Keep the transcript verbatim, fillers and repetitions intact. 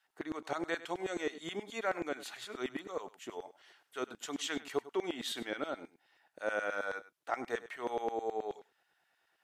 그리고 당 대통령의 임기라는 건 사실 의미가 없죠. 저도 정치적 격동이 있으면은 에, 당 대표